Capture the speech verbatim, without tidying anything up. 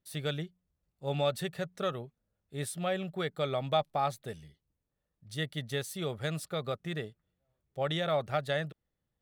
ଆସିଗଲି ଓ ମଝି କ୍ଷେତ୍ରରୁ ଇସମାଇଲ୍‌ଙ୍କୁ ଏକ ଲମ୍ବା ପାସ୍ ଦେଲି, ଯିଏକି ଜେସି ଓଭେନ୍ସଙ୍କ ଗତିରେ ପଡ଼ିଆର ଅଧା ଯାଏଁ